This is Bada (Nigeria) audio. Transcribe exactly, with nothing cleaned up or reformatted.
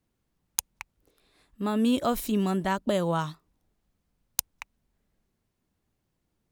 Mami ofi mandakpaiwa.